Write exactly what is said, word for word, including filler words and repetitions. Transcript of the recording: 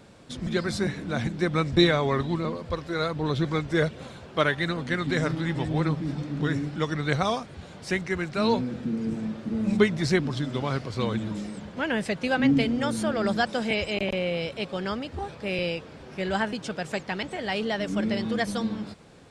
Muchas veces la gente plantea, o alguna parte de la población plantea, ¿para qué, no, qué nos deja el turismo? Bueno, pues lo que nos dejaba se ha incrementado un veintiséis por ciento más el pasado año. Bueno, efectivamente, no solo los datos eh, eh, económicos, que, que lo has dicho perfectamente, en la isla de Fuerteventura son